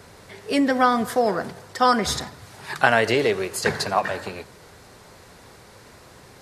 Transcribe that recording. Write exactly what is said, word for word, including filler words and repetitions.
In the wrong forum, Taoiseach. And ideally we'd stick to not making it